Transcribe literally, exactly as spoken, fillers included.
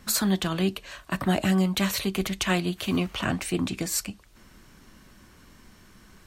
Os o'n Nadolig ac mae angen dathlu gyda teulu cyn i'r plant fynd i gysgu.